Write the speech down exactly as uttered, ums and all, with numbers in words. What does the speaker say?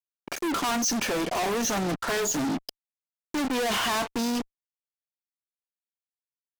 you can concentrate always on the present, you'll be a happy,